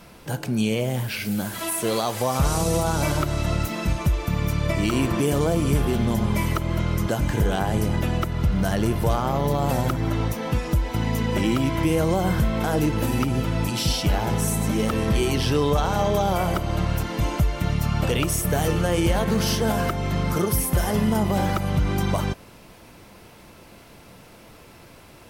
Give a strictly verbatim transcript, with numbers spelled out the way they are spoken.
так нежно целовала, и белое вино до края наливала, и пела о любви и счастье ей желала. Кристальная душа хрустального